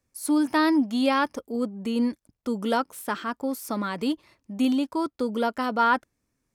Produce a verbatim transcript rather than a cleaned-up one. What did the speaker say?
सुल्तान गियाथ उद दिन तुगलक शाहको समाधि दिल्लीको तुगलकाबाद